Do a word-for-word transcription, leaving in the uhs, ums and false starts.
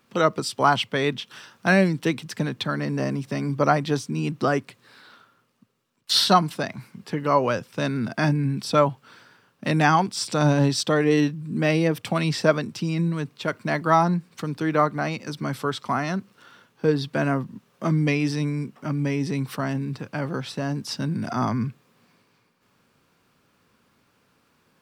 put up a splash page. I don't even think it's going to turn into anything, but I just need like something to go with. And, and so announced, uh, I started May of twenty seventeen with Chuck Negron from Three Dog Night as my first client, who's been a amazing, amazing friend ever since. And, um,